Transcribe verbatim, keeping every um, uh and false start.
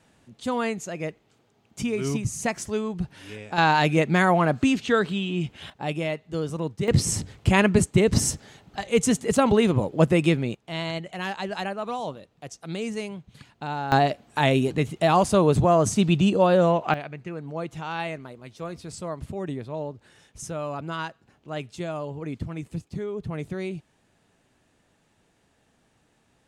joints. I get T H C lube. Sex lube. Yeah. Uh, I get marijuana beef jerky. I get those little dips, cannabis dips. Uh, it's just it's unbelievable what they give me, and and I I, I love all of it. It's amazing. Uh, I they, also as well as C B D oil. I, I've been doing Muay Thai, and my, my joints are sore. I'm forty years old, so I'm not like Joe. What are you, twenty-two, twenty-three?